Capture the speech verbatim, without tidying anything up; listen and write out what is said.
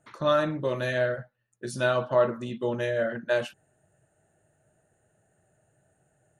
Klein Bonaire is now part of the Bonaire National